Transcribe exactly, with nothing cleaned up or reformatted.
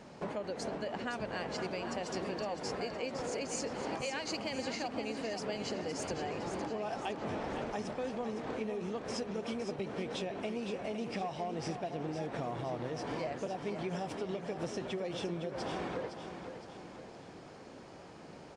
Products that, that haven't actually been tested for dogs. It, it's, it's, it actually came as a shock when you first mentioned this to me. Well, I, I, I suppose one, you know, looks at, looking at the big picture, any any car harness is better than no car harness. Yes. But I think you have to look at the situation that